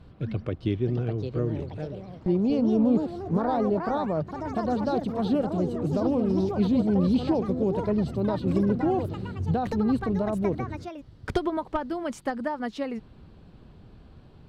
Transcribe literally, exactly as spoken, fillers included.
Это потерянное, это потерянное управление. Имеем ли мы моральное право подождать и пожертвовать здоровьем и жизнью еще какого-то количества наших земляков, дав министру доработать? Кто бы мог подумать тогда в начале...